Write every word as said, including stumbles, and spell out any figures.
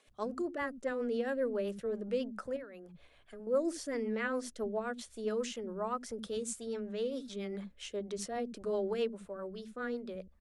I'll go back down the other way through the big clearing, and we'll send Mouse to watch the ocean rocks in case the invasion should decide to go away before we find it.